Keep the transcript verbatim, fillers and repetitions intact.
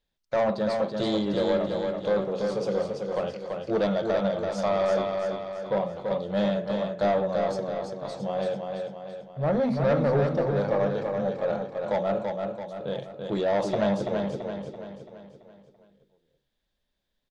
Cada uno tiene su estilo, bueno, todo el proceso se hace con el cura en la carne, con la sal, con condimento, cada uno hace a su manera. A mí en general me gusta porque es verdad que es como para comer, comer, comer, cuidadosamente.